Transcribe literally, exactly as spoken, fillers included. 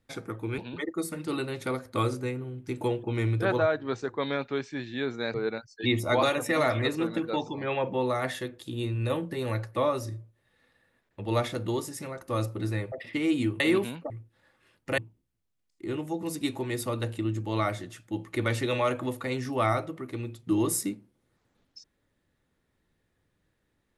pra comer. Uhum. Primeiro que eu sou intolerante à lactose, daí não tem como comer muita bolacha. Verdade, você comentou esses dias, né? A tolerância aí Isso. Agora, importa sei lá, muito na mesmo sua se eu for comer alimentação. uma bolacha que não tem lactose, uma bolacha doce sem lactose, por exemplo, tá cheio. Aí eu, Uhum. eu não vou conseguir comer só daquilo de bolacha, tipo, porque vai chegar uma hora que eu vou ficar enjoado, porque é muito doce.